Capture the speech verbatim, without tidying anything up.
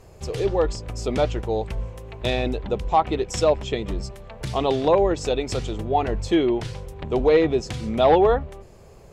So it works symmetrical, and the pocket itself changes. On a lower setting, such as one or two, the wave is mellower,